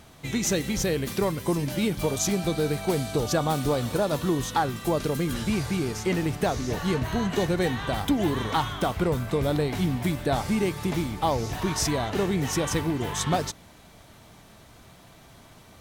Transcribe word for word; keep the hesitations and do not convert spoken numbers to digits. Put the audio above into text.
Visa y Visa Electron con un diez por ciento de descuento llamando a Entrada Plus al cuatro mil diez diez en el estadio y en puntos de venta. Tour Hasta Pronto La Ley. Invita DirecTV. Auspicia Provincia Seguros. Match